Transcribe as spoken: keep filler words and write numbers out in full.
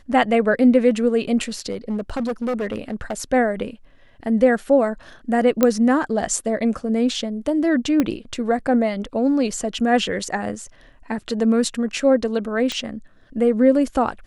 that they were individually interested in the public liberty and prosperity, and therefore that it was not less their inclination than their duty to recommend only such measures as, after the most mature deliberation, they really thought